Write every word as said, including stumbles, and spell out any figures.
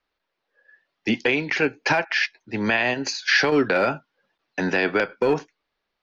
The angel touched the man's shoulder, and they were both